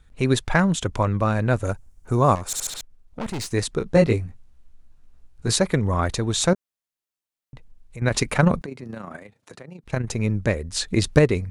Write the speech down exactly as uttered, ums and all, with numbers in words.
He was pounced upon by another, who asked, "What is this but bedding?" The second writer was so in that it cannot be denied that any planting in beds is bedding.